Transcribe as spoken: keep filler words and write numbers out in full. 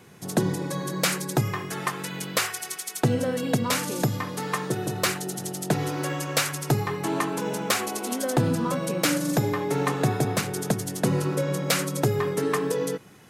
E-learning market. E-learning market.